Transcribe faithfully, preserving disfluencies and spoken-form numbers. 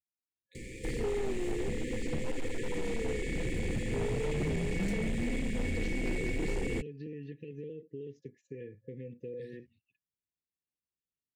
De, de fazer o oposto que você comentou aí.